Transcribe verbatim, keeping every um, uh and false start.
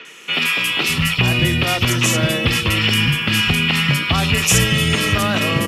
I'd be proud to say I can see my own.